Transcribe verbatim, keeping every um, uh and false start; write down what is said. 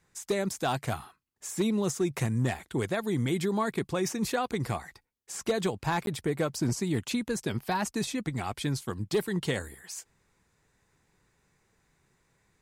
Stamps dot com. Seamlessly connect with every major marketplace and shopping cart. Schedule package pickups and see your cheapest and fastest shipping options from different carriers.